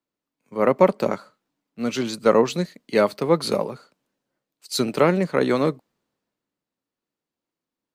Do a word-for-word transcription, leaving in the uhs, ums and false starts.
в аэропортах, на железнодорожных и автовокзалах, в центральных районах